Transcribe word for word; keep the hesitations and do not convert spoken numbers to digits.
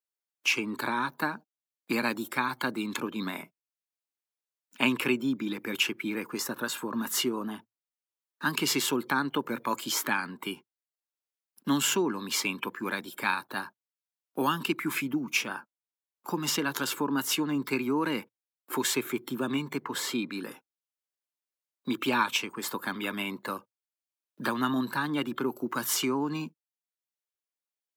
centrata e radicata dentro di me. È incredibile percepire questa trasformazione, anche se soltanto per pochi istanti. Non solo mi sento più radicata, ho anche più fiducia, come se la trasformazione interiore fosse effettivamente possibile. Mi piace questo cambiamento. Da una montagna di preoccupazioni